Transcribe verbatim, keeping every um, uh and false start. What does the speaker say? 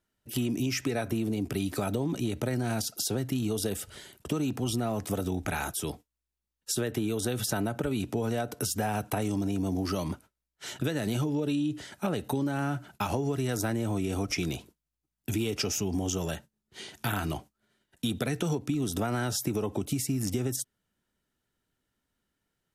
Takým inšpiratívnym príkladom je pre nás svätý Jozef, ktorý poznal tvrdú prácu. Svätý Jozef sa na prvý pohľad zdá tajomným mužom. Veľa nehovorí, ale koná a hovoria za neho jeho činy. Vie, čo sú mozole. Áno, i preto ho Pius dvanásty v roku tisícdeväťsto